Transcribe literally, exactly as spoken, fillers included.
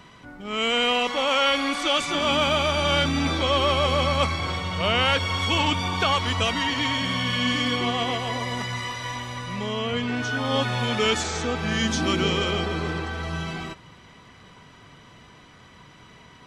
E pensa sempre, è tutta vita mia, ma in ciò volesse dicere